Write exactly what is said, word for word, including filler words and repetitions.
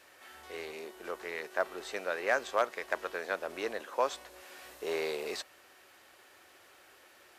Eh, lo que está produciendo Adrián Suárez, que está protegiendo también el host, eh, es